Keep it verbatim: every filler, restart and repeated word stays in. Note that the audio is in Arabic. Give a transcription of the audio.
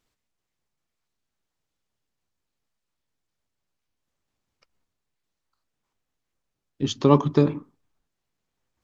اشتراك.